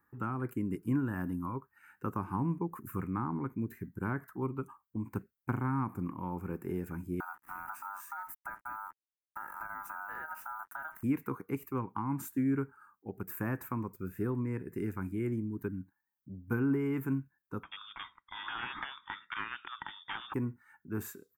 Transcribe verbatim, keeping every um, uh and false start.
Dadelijk in de inleiding ook, dat het handboek voornamelijk moet gebruikt worden om te praten over het evangelie. Hier toch echt wel aansturen op het feit van dat we veel meer het evangelie moeten beleven. Dat... Dus